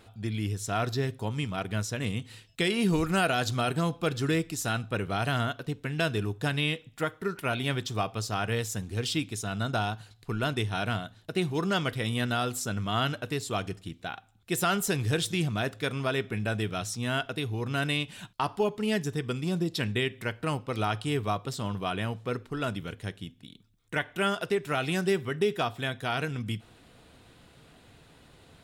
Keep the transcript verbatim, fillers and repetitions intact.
ਦਿੱਲੀ ਹਿਸਾਰ ਜਿਹੇ ਕੌਮੀ ਮਾਰਗਾਂ ਸਣੇ ਕਈ ਹੋਰਨਾਂ ਰਾਜਮਾਰਗਾਂ ਉੱਪਰ ਜੁੜੇ ਕਿਸਾਨ ਪਰਿਵਾਰਾਂ ਅਤੇ ਪਿੰਡਾਂ ਦੇ ਲੋਕਾਂ ਨੇ ਟਰੈਕਟਰ ਟਰਾਲੀਆਂ ਵਿੱਚ ਵਾਪਸ ਆ ਰਹੇ ਸੰਘਰਸ਼ੀ ਕਿਸਾਨਾਂ ਦਾ ਫੁੱਲਾਂ ਦੇ ਹਾਰਾਂ ਅਤੇ ਹੋਰਨਾਂ ਮਠਿਆਈਆਂ ਨਾਲ ਸਨਮਾਨ ਅਤੇ ਸਵਾਗਤ ਕੀਤਾ। ਕਿਸਾਨ ਸੰਘਰਸ਼ ਦੀ ਹਮਾਇਤ ਕਰਨ ਵਾਲੇ ਪਿੰਡਾਂ ਦੇ ਵਾਸੀਆਂ ਅਤੇ ਹੋਰਨਾਂ ਨੇ ਆਪੋ ਆਪਣੀਆਂ ਜਥੇਬੰਦੀਆਂ ਦੇ ਝੰਡੇ ਟਰੈਕਟਰਾਂ ਉੱਪਰ ਲਾ ਕੇ ਵਾਪਸ ਆਉਣ ਵਾਲਿਆਂ ਉੱਪਰ ਫੁੱਲਾਂ ਦੀ ਵਰਖਾ ਕੀਤੀ। ਟਰੈਕਟਰਾਂ ਅਤੇ ਟਰਾਲੀਆਂ ਦੇ ਵੱਡੇ ਕਾਫਲਿਆਂ ਕਾਰਨ ਵੀ